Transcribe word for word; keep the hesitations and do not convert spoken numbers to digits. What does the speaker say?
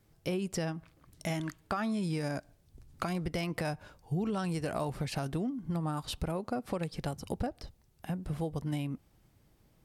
eten. En kan je, je, kan je bedenken hoe lang je erover zou doen, normaal gesproken, voordat je dat op hebt? He, bijvoorbeeld neem